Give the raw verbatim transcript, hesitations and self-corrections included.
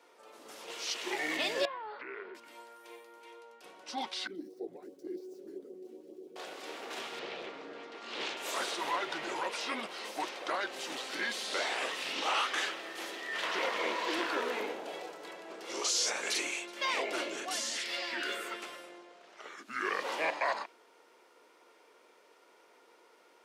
Stone dead. Too for my tastes, Vader. I survived an eruption, but died to this bad luck. Your sanity limits. Yeah.